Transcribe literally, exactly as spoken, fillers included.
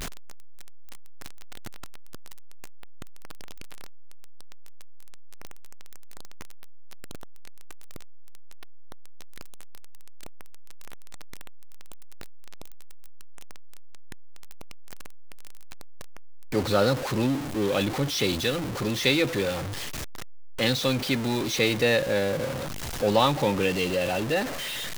Yok zaten kurul Ali Koç şey canım, kurul şey yapıyor. En sonki bu şeyde e, olağan kongredeydi herhalde.